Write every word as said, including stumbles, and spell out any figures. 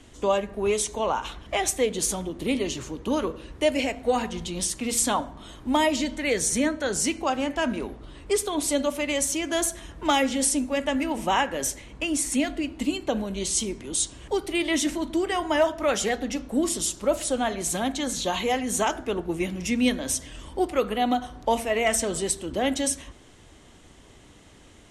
histórico escolar. Esta edição do Trilhas de Futuro teve recorde de inscrição, mais de trezentos e quarenta mil. Estão sendo oferecidas mais de cinquenta mil vagas em cento e trinta municípios. O Trilhas de Futuro é o maior projeto de cursos profissionalizantes já realizado pelo governo de Minas. O programa oferece aos estudantes